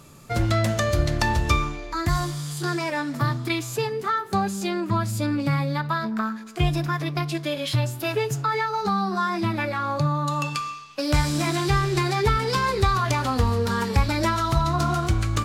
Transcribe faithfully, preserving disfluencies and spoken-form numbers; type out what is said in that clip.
Оно с номером два, три, семь, два, восемь, восемь, ля-ля, пока. Впереди два, три, пять, четыре, шесть, девять, о-ля-ла-ла-ла, ля-ля-ля-о. Ля-ля-ля-ля-ля-ля-ля-ля-ля, ля-ла-ла-ла, ля-ля-ля-о.